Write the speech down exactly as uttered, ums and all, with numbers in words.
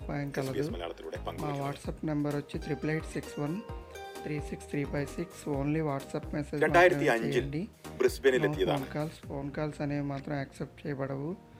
കലത് మా WhatsApp number వచ్చి triple eight six one three six three five six only WhatsApp message చేయండి. Brisbane phone calls phone calls అనేవి మాత్రం accept చేయబడవు.